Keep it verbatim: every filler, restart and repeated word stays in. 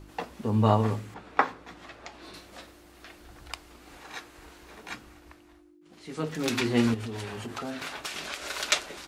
Don Paolo. Si fa più il disegno su, su carta.